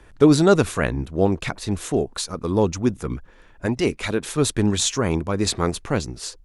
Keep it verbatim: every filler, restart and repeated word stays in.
There was another friend, one Captain Fawkes, at the lodge with them, and Dick had at first been restrained by this man's presence.